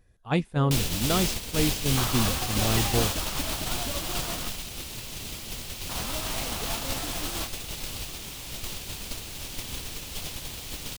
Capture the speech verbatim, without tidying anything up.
I found a nice place in the beach for my boat.